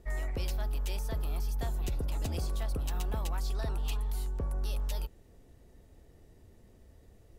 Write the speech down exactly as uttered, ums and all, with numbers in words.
Yo, bitch fucking dick sucking and she stuffing. Can't believe she trust me, I don't know why she love me.